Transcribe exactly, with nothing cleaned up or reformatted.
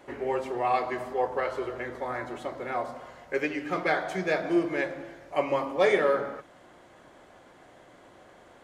boards for a while, do floor presses or inclines or something else. And then you come back to that movement a month later,